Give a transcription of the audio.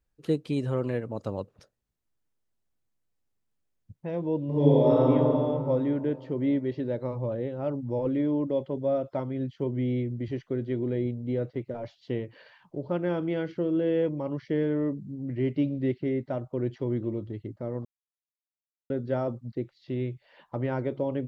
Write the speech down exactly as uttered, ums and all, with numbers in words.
ক্ষেত্রে কি ধরনের মতামত? হ্যাঁ বন্ধু, আমিও হলিউডের ছবি বেশি দেখা হয়। আর বলিউড অথবা তামিল ছবি, বিশেষ করে যেগুলো ইন্ডিয়া থেকে আসছে, ওখানে আমি আসলে মানুষের রেটিং দেখে তারপরে ছবিগুলো দেখি। কারণ যা দেখছি, আমি আগে তো অনেক